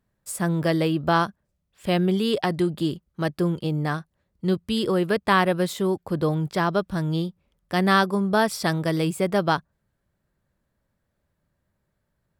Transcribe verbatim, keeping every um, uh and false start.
ꯁꯪꯒ ꯂꯩꯕ ꯐꯦꯃꯤꯂꯤ ꯑꯗꯨꯒꯤ ꯃꯇꯨꯡ ꯏꯟꯅ ꯅꯨꯄꯤ ꯑꯣꯏꯕ ꯇꯥꯔꯕꯁꯨ ꯈꯨꯗꯣꯡꯆꯥꯕ ꯐꯪꯢ, ꯀꯅꯥꯒꯨꯝꯕ ꯁꯪꯒ ꯂꯩꯖꯗꯕ